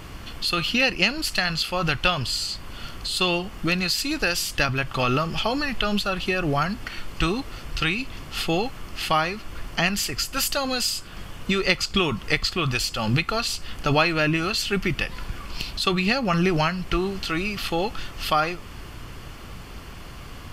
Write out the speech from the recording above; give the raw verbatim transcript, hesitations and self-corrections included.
So here M stands for the terms. So when you see this tablet column, how many terms are here? one, two, three, four, five and six. This term is, you exclude exclude this term because the Y value is repeated. So we have only one, two, three, four, five